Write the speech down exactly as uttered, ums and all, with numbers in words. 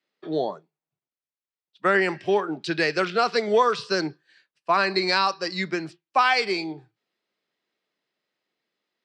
one. It's very important today. There's nothing worse than finding out that you've been fighting